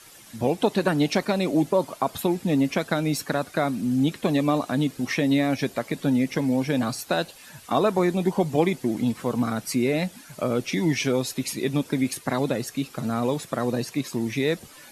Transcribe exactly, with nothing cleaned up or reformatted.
Bol to teda nečakaný útok, absolútne nečakaný, skrátka nikto nemal ani tušenia, že takéto niečo môže nastať, alebo jednoducho boli tu informácie, či už z tých jednotlivých spravodajských kanálov, spravodajských služieb,